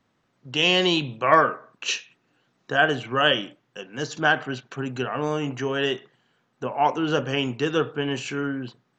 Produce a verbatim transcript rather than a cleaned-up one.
Danny Burch. That is right. And this match was pretty good. I really enjoyed it. The Authors of Pain did their finishers.